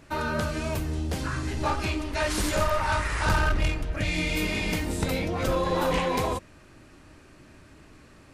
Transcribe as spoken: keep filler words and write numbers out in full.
Pakinggan nyo ang aming prinsipyo.